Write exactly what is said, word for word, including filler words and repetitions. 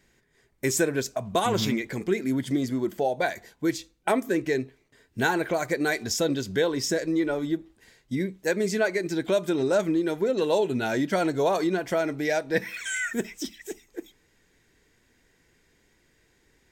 instead of just abolishing mm-hmm. it completely, which means we would fall back, which I'm thinking nine o'clock at night and the sun just barely setting, you know, you, you, that means you're not getting to the club till eleven. You know, we're a little older now. You're trying to go out. You're not trying to be out there.